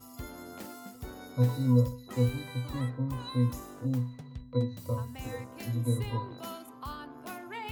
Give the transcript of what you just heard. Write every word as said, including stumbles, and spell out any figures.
Афина, скажи, какие функции у приставки Sberbox?